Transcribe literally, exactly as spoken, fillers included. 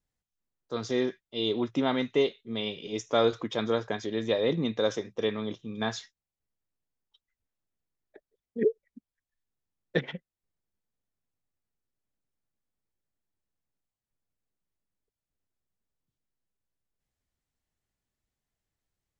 Entonces, eh, últimamente me he estado escuchando las canciones de Adele mientras entreno en el gimnasio.